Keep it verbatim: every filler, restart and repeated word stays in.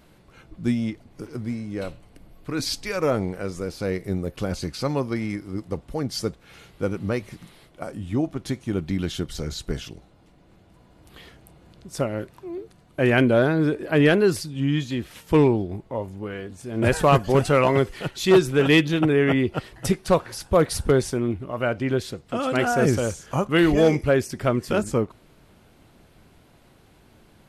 the the uh, prestering, as they say in the classics, some of the, the, the points that, that make uh, your particular dealership so special? So, Ayanda, Ayanda's usually full of words, and that's why I brought her along with. She is the legendary TikTok spokesperson of our dealership, which oh, makes nice. us a okay. very warm place to come to. That's so cool.